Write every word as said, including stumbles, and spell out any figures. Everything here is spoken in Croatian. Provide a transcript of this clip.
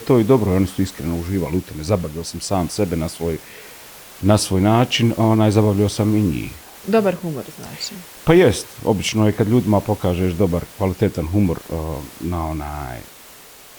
To je dobro, oni su iskreno uživali u tome, zabavljao sam sam sebe na svoj, na svoj način, a onaj zabavljao sam i njih. Dobar humor znači? Pa jest, obično je kad ljudima pokažeš dobar, kvalitetan humor uh, na onaj